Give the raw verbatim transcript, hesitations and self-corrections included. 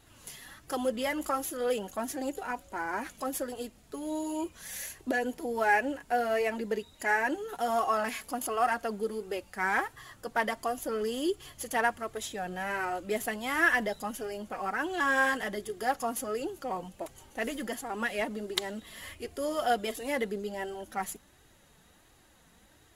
Kemudian konseling. Konseling itu apa? Konseling itu bantuan uh, yang diberikan uh, oleh konselor atau guru B K kepada konseli secara profesional. Biasanya ada konseling perorangan, ada juga konseling kelompok. Tadi juga sama ya, bimbingan itu uh, biasanya ada bimbingan klasik.